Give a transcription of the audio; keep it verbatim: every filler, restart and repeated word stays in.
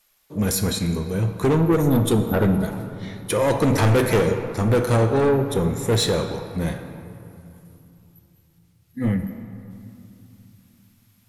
말씀하시는 건가요? 그런 거랑은 좀 다릅니다. 조금 담백해요. 담백하고 좀 프레시하고. 네. 음.